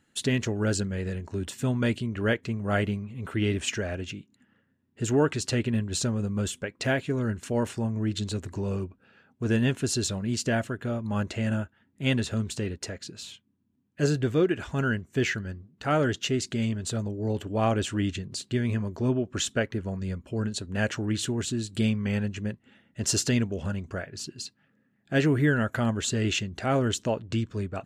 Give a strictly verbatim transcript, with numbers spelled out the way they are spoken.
substantial resume that includes filmmaking, directing, writing, and creative strategy. His work has taken him to some of the most spectacular and far-flung regions of the globe, with an emphasis on East Africa, Montana, and his home state of Texas. As a devoted hunter and fisherman, Tyler has chased game in some of the world's wildest regions, giving him a global perspective on the importance of natural resources, game management, and sustainable hunting practices. As you'll hear in our conversation, Tyler has thought deeply about